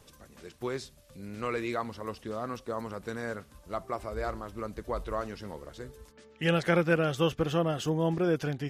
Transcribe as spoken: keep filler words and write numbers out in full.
España. Después, no le digamos a los ciudadanos que vamos a tener la plaza de armas durante cuatro años en obras, ¿eh? Y en las carreteras, dos personas, un hombre de treinta y